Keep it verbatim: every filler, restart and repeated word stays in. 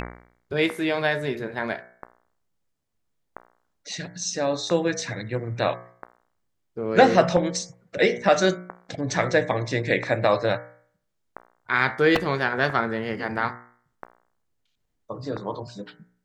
对，是用在自己身上的。销销售会常用到。那他对通，诶，他是通常在房间可以看到的。啊，对，通常在房间可以看到。房间有什么东西？